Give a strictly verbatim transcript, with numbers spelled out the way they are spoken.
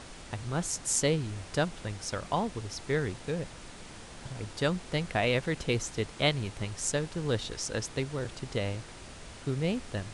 I must say your dumplings are always very good, but I don't think I ever tasted anything so delicious as they were today. Who made them?